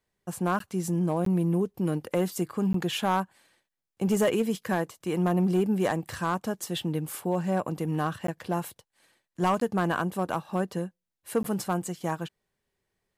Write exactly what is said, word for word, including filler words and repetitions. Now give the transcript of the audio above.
was nach diesen neun Minuten und elf Sekunden geschah, in dieser Ewigkeit, die in meinem Leben wie ein Krater zwischen dem Vorher und dem Nachher klafft, lautet meine Antwort auch heute, fünfundzwanzig Jahre